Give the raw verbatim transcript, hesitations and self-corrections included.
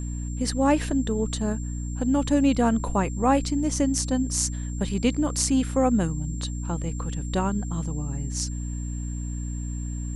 His wife and daughter had not only done quite right in this instance, but he did not see for a moment how they could have done otherwise.